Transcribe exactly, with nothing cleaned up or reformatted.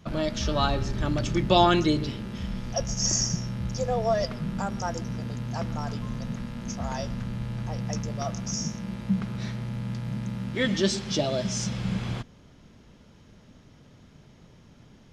My extra lives and how much we bonded. That's, you know what? I'm not even gonna. I'm not even gonna try. I, I give up. You're just jealous.